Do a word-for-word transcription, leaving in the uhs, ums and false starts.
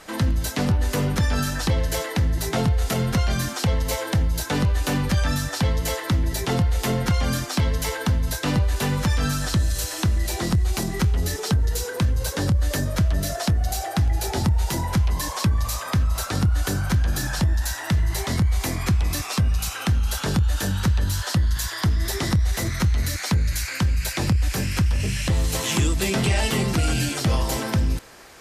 You've been getting me wrong.